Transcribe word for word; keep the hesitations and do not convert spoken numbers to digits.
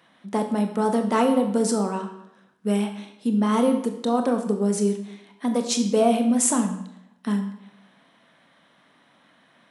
that my brother died at Basora, where he married the daughter of the Wazir, and that she bare him a son, and